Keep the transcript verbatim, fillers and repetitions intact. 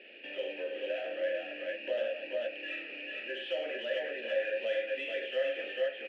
go for that, right on, right? But, but there's so many layers, like deconstruction, construction.